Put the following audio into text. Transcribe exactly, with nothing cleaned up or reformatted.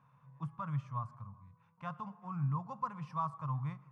उस पर विश्वास करोगे? क्या तुम उन लोगों पर विश्वास करोगे